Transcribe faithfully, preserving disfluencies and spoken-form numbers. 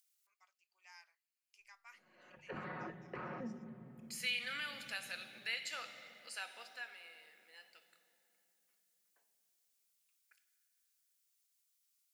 en particular, que capaz no tenés tanta confianza. Sí, no me gusta hacer, de hecho, o sea, posta me, me da toque.